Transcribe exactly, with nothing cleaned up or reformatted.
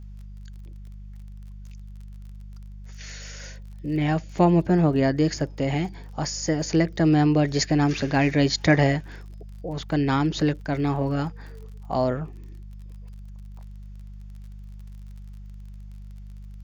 नया form open हो गया, देख सकते हैं। और सेलेक्ट मेंबर जिसके नाम से गाड़ी रजिस्टर्ड है उसका नाम सेलेक्ट करना होगा। और